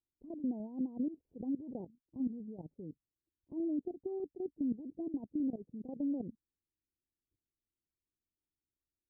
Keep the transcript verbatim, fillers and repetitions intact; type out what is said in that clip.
फालिनाया मानो एसेबां गोब्राब आं बुजियाखै। आं नोंसोरखौ ट्रेकिं बुट गानना फैनो खिन्थादोंमोन।